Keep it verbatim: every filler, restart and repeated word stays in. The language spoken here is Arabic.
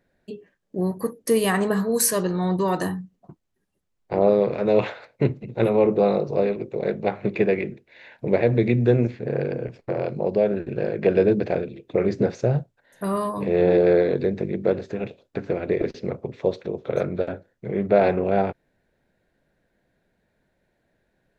وكنت يعني مهووسة بالموضوع ده. اه انا انا برضو انا صغير كنت بحب اعمل كده جدا. وبحب جدا في في موضوع الجلادات بتاع الكراريس نفسها. اه. آه، اللي انت تجيب بقى الاستيكر تكتب عليه اسمك والفصل والكلام ده، نجيب بقى انواع